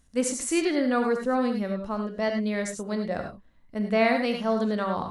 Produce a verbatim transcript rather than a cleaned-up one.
They succeeded in overthrowing him upon the bed nearest the window, and there they held him in awe.